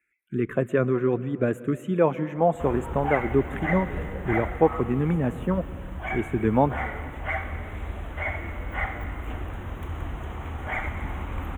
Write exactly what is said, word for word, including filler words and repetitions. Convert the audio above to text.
Les chrétiens d'aujourd'hui basent aussi leur jugement sur les standards doctrinaux de leur propre dénomination et se demandent